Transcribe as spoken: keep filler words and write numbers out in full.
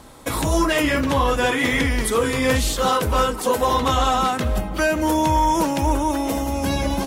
خونه مادری توی عشق اول تو با من بمون.